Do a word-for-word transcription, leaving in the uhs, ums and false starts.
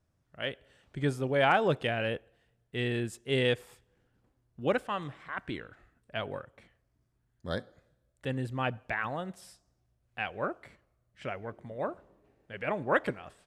right? Because the way I look at it is if, what if I'm happier at work? Right. Then is my balance at work? Should I work more? Maybe I don't work enough.